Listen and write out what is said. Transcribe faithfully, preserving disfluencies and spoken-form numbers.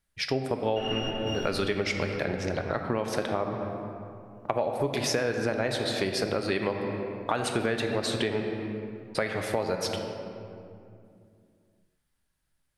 Strom verbrauchen, also dementsprechend eine sehr lange Akkulaufzeit haben, aber auch wirklich sehr, sehr leistungsfähig sind, also eben auch alles bewältigen, was du denen, sage ich mal, vorsetzt.